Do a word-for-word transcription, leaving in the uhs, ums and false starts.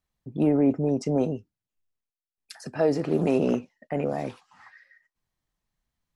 you read me to me, supposedly me anyway.